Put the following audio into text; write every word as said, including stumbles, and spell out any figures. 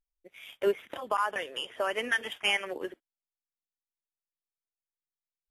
it was still bothering me, so I didn't understand what was